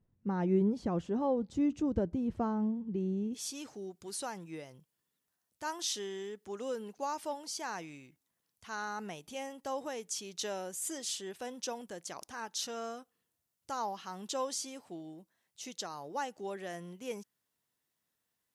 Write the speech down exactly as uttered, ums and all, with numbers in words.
马云小时候居住的地方离西湖不算远，当时不论刮风下雨，他每天都会骑着四十分钟的脚踏车到杭州西湖去找外国人练